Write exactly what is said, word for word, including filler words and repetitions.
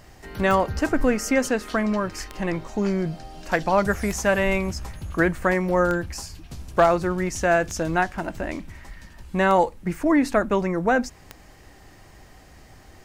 Now, typically C S S frameworks can include typography settings, grid frameworks, browser resets, and that kind of thing. Now, before you start building your website,